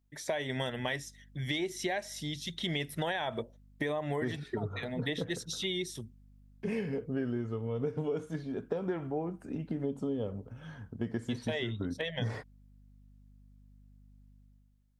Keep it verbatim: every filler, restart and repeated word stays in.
que sair, mano, mas vê se assiste Kimetsu no Yaiba. Pelo amor de Deus, cara, não deixa de assistir isso. Beleza, mano. Eu vou assistir Thunderbolts e Kimetsu no Yaiba. Tem que assistir Isso aí, esses dois. isso aí mesmo.